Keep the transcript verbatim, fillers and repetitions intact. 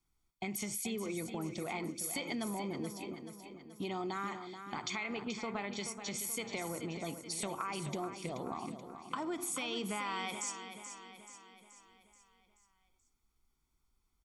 and to see where you're going through and sit in the moment with you, you know, not, not try to make me feel better. Just, just sit there with me. Like, so I don't feel alone. I would say that